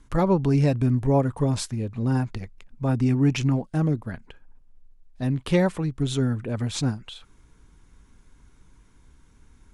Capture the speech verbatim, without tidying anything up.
probably had been brought across the Atlantic by the original emigrant and carefully preserved ever since.